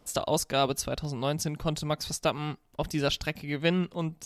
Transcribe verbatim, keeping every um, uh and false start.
Letzte Ausgabe zwanzig neunzehn konnte Max Verstappen auf dieser Strecke gewinnen und